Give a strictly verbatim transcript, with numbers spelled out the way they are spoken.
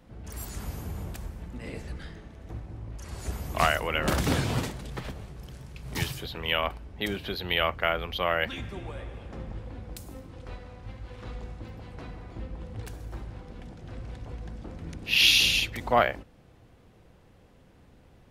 Nathan. Alright, whatever. He was pissing me off. He was pissing me off, guys. I'm sorry. Lead the way. Shh, be quiet.